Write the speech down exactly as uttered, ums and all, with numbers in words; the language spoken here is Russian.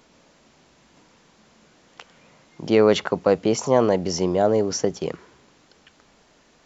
девочка по песня на безымянной высоте